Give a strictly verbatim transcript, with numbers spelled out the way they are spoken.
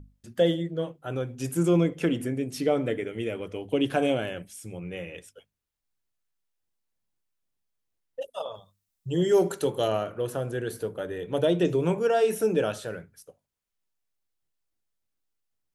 実態の、あの、実像の距離全然違うんだけど、みたいなこと起こりかねないですもんね。それニューヨークとかロサンゼルスとかで、まあ大体どのぐらい住んでらっしゃるんですか？